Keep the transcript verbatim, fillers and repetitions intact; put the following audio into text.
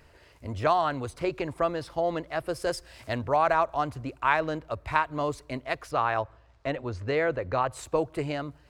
And John was taken from his home in Ephesus and brought out onto the island of Patmos in exile, and it was there that God spoke to him